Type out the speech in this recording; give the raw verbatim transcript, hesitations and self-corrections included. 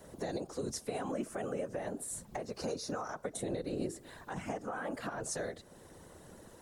that includes family-friendly events, educational opportunities, a headline concert,